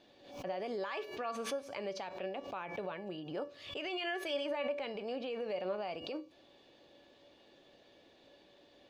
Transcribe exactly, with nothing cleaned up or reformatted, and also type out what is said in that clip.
അതായത് life processes എന്ന ചാപ്റ്ററിൻ്റെ പാർട്ട് വൺ വീഡിയോ. ഇത് ഇങ്ങനൊരു സീരീസ് ആയിട്ട് കണ്ടിന്യൂ ചെയ്ത് വരുന്നതായിരിക്കും.